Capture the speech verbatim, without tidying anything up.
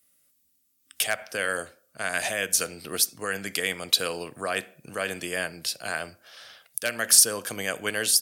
kept their uh, heads and were, were in the game until right right in the end. Um, Denmark still coming out winners.